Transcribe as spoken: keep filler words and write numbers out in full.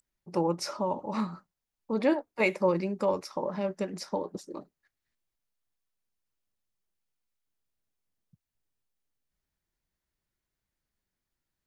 多臭？我觉得北投已经够臭了，还有更臭的是吗？